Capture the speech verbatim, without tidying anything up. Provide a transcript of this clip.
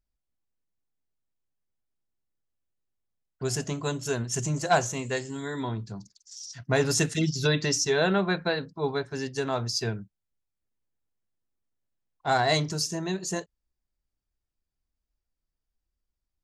Você tem quantos anos? Você tem, ah, você tem a idade do meu irmão, então. Mas você fez dezoito esse ano ou vai, fa- ou vai fazer dezenove esse ano? Ah, é, então você tem, a mesma- você,